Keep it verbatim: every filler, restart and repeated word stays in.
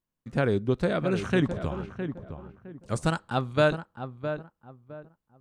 تره دوتای اولش خیلی کوتاه. داستان اول